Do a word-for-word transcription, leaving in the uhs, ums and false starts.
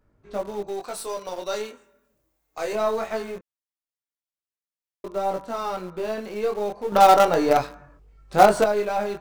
tabuugu ka soo noqday ayaa waxay daartaan been iyagoo ku dhaaranaya taasa ilaahay